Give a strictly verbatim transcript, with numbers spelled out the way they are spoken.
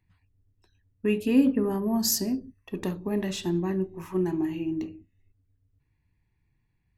Wiki hii Jumamosi tutakwenda shambani kuvuna mahindi.